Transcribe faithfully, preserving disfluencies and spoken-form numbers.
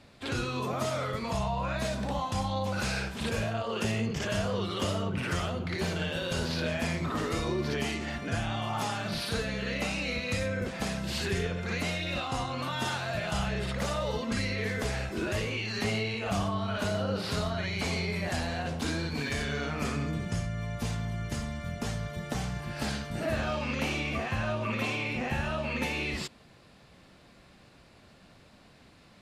To her ma and pa, telling tales of drunkenness and cruelty. Now I'm sitting here, sipping on my ice cold beer, lazy on a sunny afternoon. Help me, help me, help me.